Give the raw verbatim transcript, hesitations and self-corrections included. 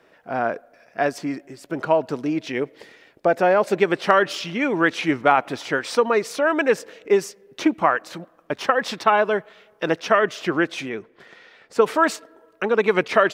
uh, as he, he's been called to lead you. But I also give a charge to you, Richview Baptist Church. So my sermon is, is two parts, a charge to Tyler and a charge to Richview. So first, I'm going to give a charge